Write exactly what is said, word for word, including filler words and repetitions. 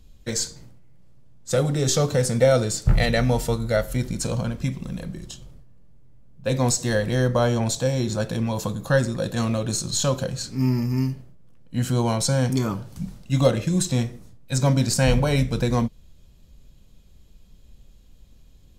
Say we did a showcase in Dallas and that motherfucker got fifty to a hundred people in that bitch. They gonna scare at everybody on stage like they motherfucking crazy, like they don't know this is a showcase. Mm-hmm. You feel what I'm saying? Yeah. You go to Houston, it's gonna be the same way, but they're gonna